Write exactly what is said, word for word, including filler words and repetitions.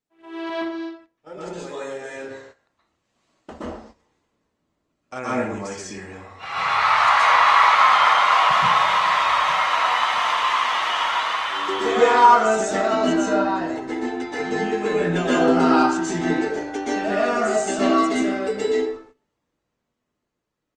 I'm just playing, man. I don't, I don't even like cereal. Carousel time, you and no have to. Carousel time.